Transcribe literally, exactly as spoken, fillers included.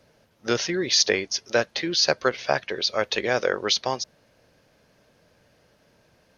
The theory states that two separate factors are together responsible.